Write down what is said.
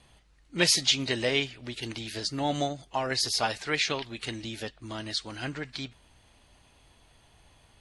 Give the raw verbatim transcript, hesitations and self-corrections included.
Messaging delay we can leave as normal. R S S I threshold we can leave at minus one hundred D B.